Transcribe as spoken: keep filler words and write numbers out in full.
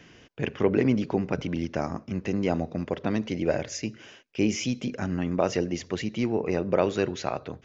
Per problemi di compatibilità intendiamo comportamenti diversi che i siti hanno in base al dispositivo e al browser usato.